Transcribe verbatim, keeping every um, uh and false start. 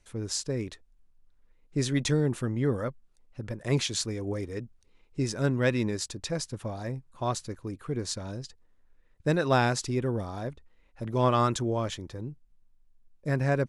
for the state. His return from Europe had been anxiously awaited, his unreadiness to testify caustically criticized. Then at last he had arrived, had gone on to Washington, and had